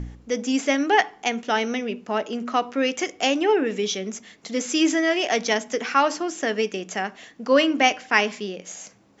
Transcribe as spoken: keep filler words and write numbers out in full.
The December employment report incorporated annual revisions to the seasonally adjusted household survey data going back five years